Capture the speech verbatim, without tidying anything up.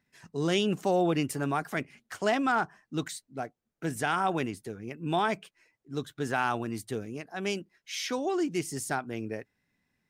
Lean forward into the microphone. Clemmer looks like bizarre when he's doing it. Mike looks bizarre when he's doing it. I mean, surely this is something that